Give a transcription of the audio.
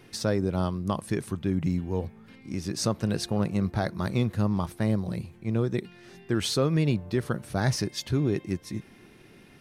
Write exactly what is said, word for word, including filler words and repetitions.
say that I'm not fit for duty. Well, is it something that's going to impact my income, my family? You know, there, there's so many different facets to it. It's it,